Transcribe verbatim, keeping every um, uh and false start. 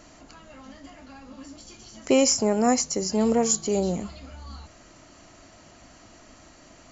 песня настя с днем рождения